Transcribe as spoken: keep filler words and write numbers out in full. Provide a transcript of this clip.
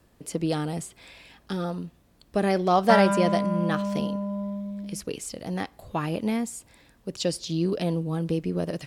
to be honest. Um, but I love that idea that nothing is wasted, and that quietness with just you and one baby, whether they're